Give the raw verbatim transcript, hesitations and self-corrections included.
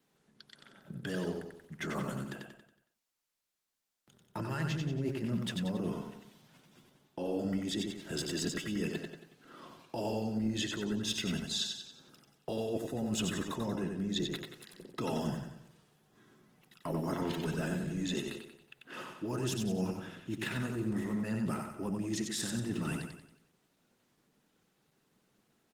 Bill Drummond. Imagine waking up tomorrow. All music has disappeared. All musical instruments, all forms of recorded music, gone. A world without music. What is more, you cannot even remember what music sounded like.